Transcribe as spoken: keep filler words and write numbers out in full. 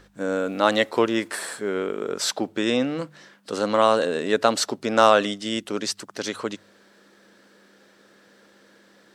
na několik skupin. To znamená, je tam skupina lidí, turistů, kteří chodí